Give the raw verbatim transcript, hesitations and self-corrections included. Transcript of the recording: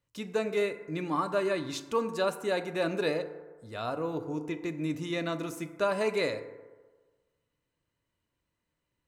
ಇದ್ದಕ್ಕಿದ್ದಂಗೆ ನಿಮ್ ಆದಾಯ ಇಷ್ಟೊಂದ್ ಜಾಸ್ತಿ ಆಗಿದೆ ಅಂದ್ರೆ ಯಾರೋ ಹೂತಿಟ್ಟಿದ್ ನಿಧಿ ಏನಾದ್ರೂ ಸಿಕ್ತಾ ಹೇಗೆ?